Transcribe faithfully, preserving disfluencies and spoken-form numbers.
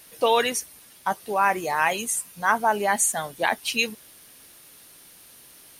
setores atuariais na avaliação de ativos